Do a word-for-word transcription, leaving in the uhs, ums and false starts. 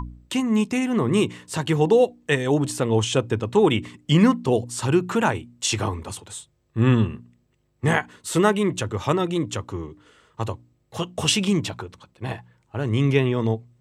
見似ているのに、先ほど、えー、大渕さんがおっしゃってた通り、犬と猿くらい違うんだそうです。うんね、砂巾着、花巾着、あとは腰巾着とかってね、あれは人間用の